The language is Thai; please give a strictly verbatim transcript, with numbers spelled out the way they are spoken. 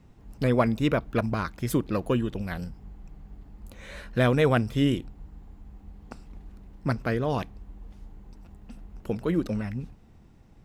ในวันที่แบบลำบากที่สุดเราก็อยู่ตรงนั้นแล้วในวันที่มันไปรอดผมก็อยู่ตรงนั้น